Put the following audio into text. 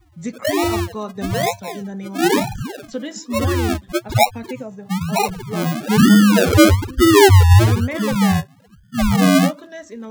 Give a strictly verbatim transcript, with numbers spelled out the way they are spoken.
decree of God the Master in the name of Jesus. So this morning, as we partake of the, of the blood, remember that our brokenness in our